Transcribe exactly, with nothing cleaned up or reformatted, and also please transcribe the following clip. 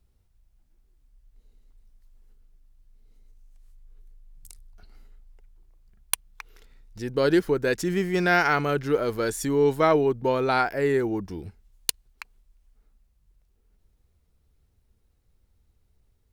Dzigbɔɖiƒoteti vivi na amedzro eve siwo va wo gbɔ la eye wòɖu.